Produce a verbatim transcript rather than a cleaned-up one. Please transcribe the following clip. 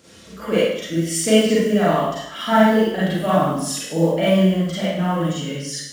equipped with state-of-the-art, highly advanced or alien technologies.